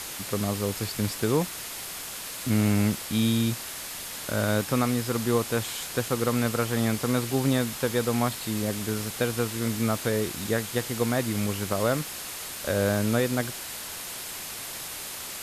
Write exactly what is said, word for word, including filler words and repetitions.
to nazwał, coś w tym stylu. I to na mnie zrobiło też, też ogromne wrażenie, natomiast głównie te wiadomości, jakby też ze względu na to, jak, jakiego medium używałem, no jednak